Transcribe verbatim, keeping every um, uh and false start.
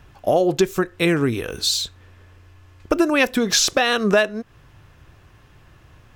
all different areas. But then we have to expand that